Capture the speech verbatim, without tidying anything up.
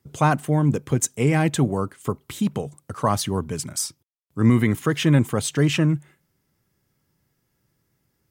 platform that puts A I to work for people across your business, removing friction and frustration,